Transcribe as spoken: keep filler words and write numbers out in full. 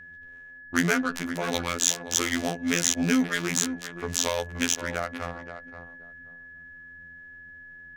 Remember to follow us so you won't miss new releases from solved mystery dot com.